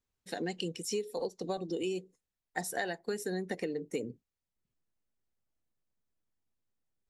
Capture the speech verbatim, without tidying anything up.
في اماكن كتير، فقلت برضو ايه، اسالك. كويس ان انت كلمتني.